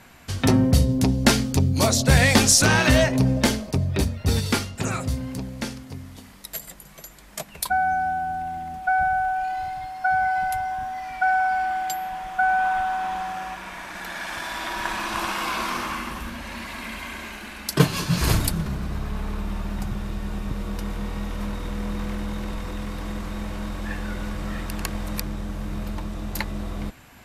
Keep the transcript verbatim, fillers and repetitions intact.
Mustang Sally.